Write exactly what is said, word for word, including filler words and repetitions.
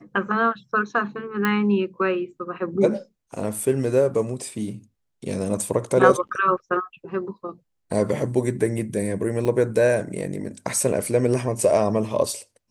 اصل انا مش اتفرجتش على الفيلم ده يعني كويس، ما بحبوش. بجد انا الفيلم ده بموت فيه، يعني انا اتفرجت عليه لا اصلا. بكرهه بصراحة، مش بحبه خالص. انا بحبه جدا جدا، يعني ابراهيم الابيض ده يعني من احسن الافلام اللي احمد سقا عملها اصلا.